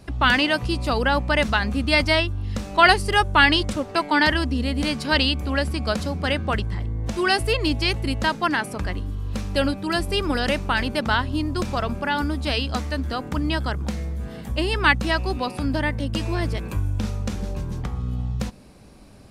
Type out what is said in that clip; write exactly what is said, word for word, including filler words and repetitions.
पानी रखी चौरा उपरे बांधी दिया जाए। कलसीर पानी छोट कणारू धीरे धीरे झरी तुलसी गछ उपरे पड़ी थाए। तुलसी निजे त्रिताप नाशकारी, तेणु तुलसी मूलरे पानी देबा हिंदू परंपरा अनुजाई अत्यंत पुण्य कर्म। एही माठिया को वसुंधरा ठेकी कहुए।